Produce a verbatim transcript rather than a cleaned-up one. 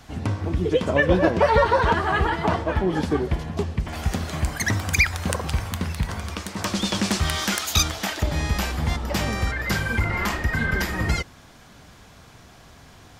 緊張した。あ、みんなも。あ、ポーズしてる。